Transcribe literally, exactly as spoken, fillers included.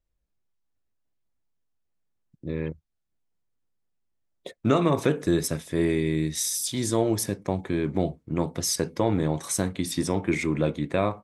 Euh, Non, mais en fait, euh, ça fait six ans ou sept ans que, bon, non, pas sept ans, mais entre cinq et six ans que je joue de la guitare.